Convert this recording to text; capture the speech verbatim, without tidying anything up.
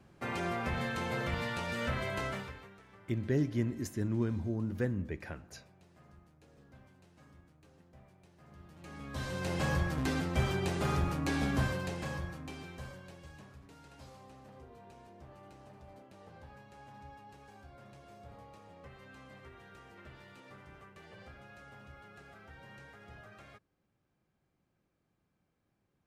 In Belgien ist er nur im Hohen Venn bekannt.